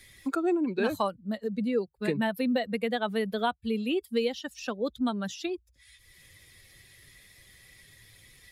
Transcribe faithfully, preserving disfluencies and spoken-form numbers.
קרין, אני מדייק. נכון, בדיוק. כן. מהווים בגדר עבירה פלילית, ויש אפשרות ממשית